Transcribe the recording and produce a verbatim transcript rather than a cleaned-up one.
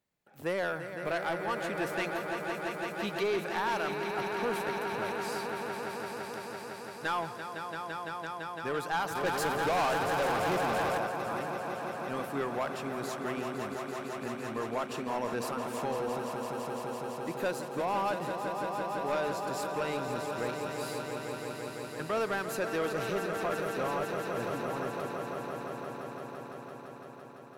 there, but I, I want you to think he gave Adam a perfect place. Now, there was aspects of God that were hidden. You know, if we were watching the screen and, and we're watching all of this unfold, because God was displaying his greatness. And Brother Branham said there was a hidden part of God that he wanted to